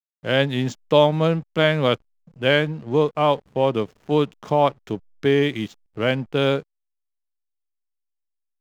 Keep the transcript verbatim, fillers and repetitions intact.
An installment plan was then worked out for the food court to pay its rental